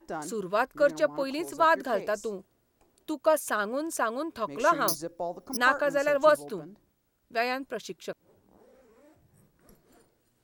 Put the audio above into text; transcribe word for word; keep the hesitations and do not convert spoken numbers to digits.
सुरवात करचे पयलींच वाद घालता तूं. तुका सांगून सांगून थकलों हांव. नाका जाल्यार वच तूं. व्यायाम प्रशिक्षक